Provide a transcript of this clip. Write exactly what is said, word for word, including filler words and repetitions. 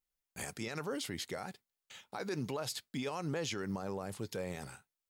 Happy anniversary, Scott. I've been blessed beyond measure in my life with Diana.